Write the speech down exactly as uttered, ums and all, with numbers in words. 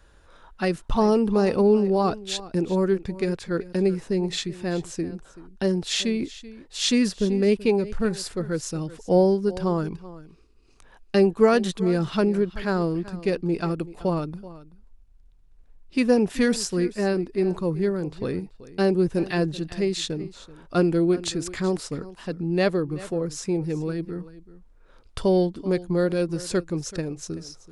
I've pawned my own watch in order to get her anything she fancied, and she, she's been making a purse for herself all the time, and grudged me a hundred pound to get me out of quad. He then fiercely and incoherently, and with an agitation under which his counsellor had never before seen him labour, told McMurdo the circumstances.